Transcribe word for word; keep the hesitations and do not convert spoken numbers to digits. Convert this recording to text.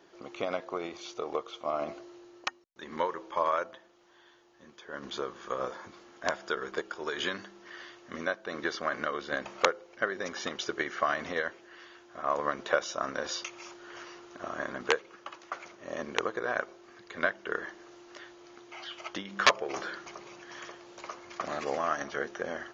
Mechanically, still looks fine. The motor pod, in terms of uh, after the collision, I mean, that thing just went nose in, but everything seems to be fine here. I'll run tests on this uh, in a bit. And look at that, connector decoupled. One of the lines right there.